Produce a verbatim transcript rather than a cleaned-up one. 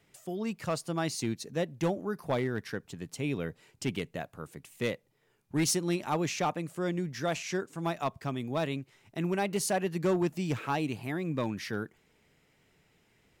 fully customized suits that don't require a trip to the tailor to get that perfect fit. Recently, I was shopping for a new dress shirt for my upcoming wedding, and when I decided to go with the Hyde herringbone shirt,